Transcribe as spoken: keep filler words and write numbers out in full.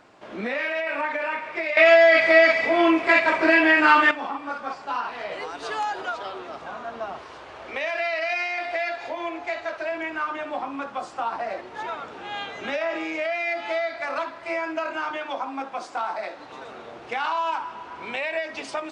मेरे रग रग के एक एक खून के कतरे में नामे मोहम्मद बसता है। मेरे एक एक खून के कतरे में नामे मोहम्मद बसता है। मेरी एक एक रग के अंदर नामे मोहम्मद बसता है। क्या मेरे जिस्म